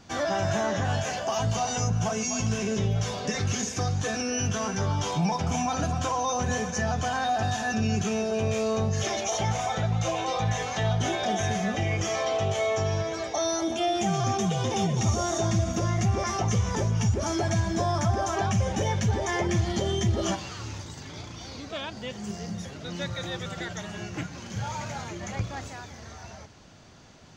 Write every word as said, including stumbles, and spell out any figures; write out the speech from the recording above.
पागल भइले देखि सतेंद्र मखमल तोर जवानी हो देख